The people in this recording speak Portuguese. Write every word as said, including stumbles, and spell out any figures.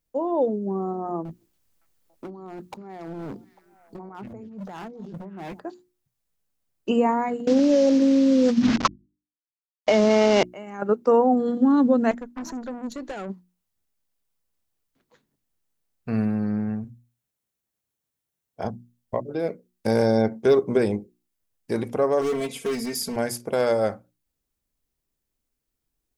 ou uma, uma, como é, um- uma maternidade de bonecas. E aí ele é, é, adotou uma boneca com síndrome de Down. Hum, ah, olha, é, pelo, bem, ele provavelmente fez isso mais para